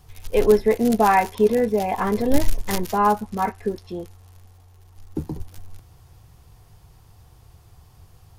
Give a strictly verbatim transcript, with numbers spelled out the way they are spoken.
It was written by Peter De Angelis and Bob Marcucci.